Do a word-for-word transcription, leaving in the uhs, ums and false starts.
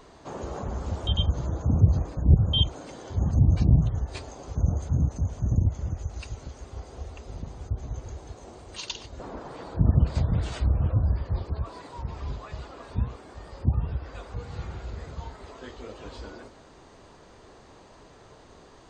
Tekrar arkadaşlar.